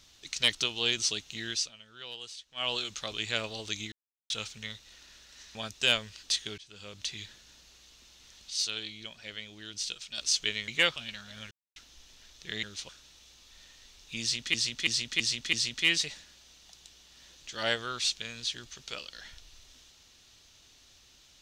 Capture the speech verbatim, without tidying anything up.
connector blades like gears. On a realistic model, it would probably have all the gear stuff in here. You want them to go to the hub too, so you don't have any weird stuff not spinning. You go flying around. There you go. Easy peasy peasy peasy peasy peasy. Driver spins your propeller.